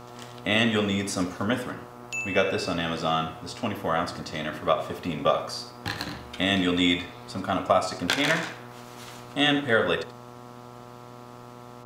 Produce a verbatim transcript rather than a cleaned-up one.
And you'll need some permethrin. We got this on Amazon, this twenty-four ounce container, for about fifteen bucks. And you'll need some kind of plastic container and a pair of latex.